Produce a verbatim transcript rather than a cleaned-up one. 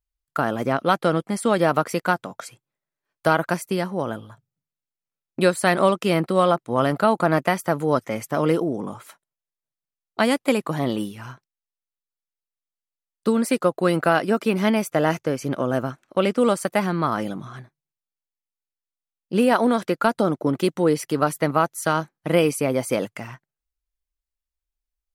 kukkailla ja latonut ne suojaavaksi katoksi, tarkasti ja huolella. Jossain olkien tuolla puolen kaukana tästä vuoteesta oli Ulof. Ajatteliko hän liiaa? Tunsiko, kuinka jokin hänestä lähtöisin oleva oli tulossa tähän maailmaan? Lia unohti katon, kun kipu iski vasten vatsaa, reisiä ja selkää.